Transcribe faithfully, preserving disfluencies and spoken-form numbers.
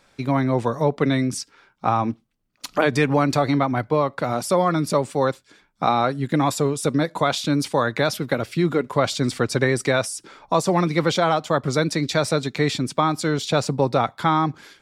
going over openings. Um, I did one talking about my book, uh, so on and so forth. Uh, you can also submit questions for our guests. We've got a few good questions for today's guests. Also wanted to give a shout out to our presenting chess education sponsors, chessable dot com.